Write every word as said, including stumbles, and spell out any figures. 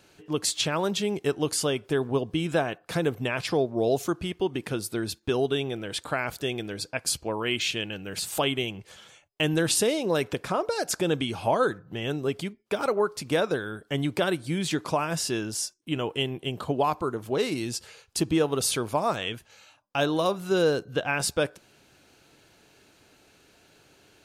It looks challenging. It looks like there will be that kind of natural role for people because there's building and there's crafting and there's exploration and there's fighting. And they're saying like the combat's going to be hard, man. Like you got to work together and you got to use your classes, you know, in, in cooperative ways to be able to survive. I love the, the aspect